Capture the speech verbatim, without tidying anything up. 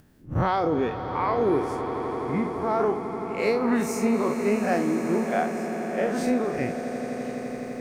Proud of it. Always. Be proud of every single thing that you do, guys. Every single thing.